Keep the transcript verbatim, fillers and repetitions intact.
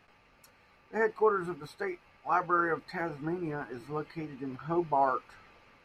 The headquarters of the State Library of Tasmania is located in Hobart.